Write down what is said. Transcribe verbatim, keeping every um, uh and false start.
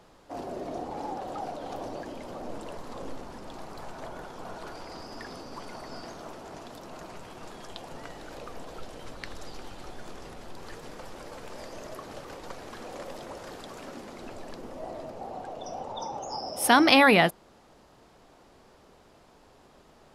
Some areas